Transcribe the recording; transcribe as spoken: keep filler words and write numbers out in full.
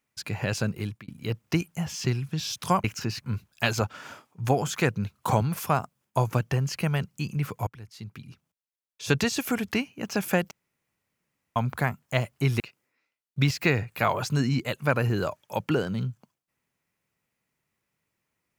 skal have sig en elbil, ja, det er selve strømelektrisk. Altså, hvor skal den komme fra, og hvordan skal man egentlig få opladt sin bil? Så det er selvfølgelig det, jeg tager fat i omgang af elektrik. Vi skal grave os ned i alt, hvad der hedder opladning,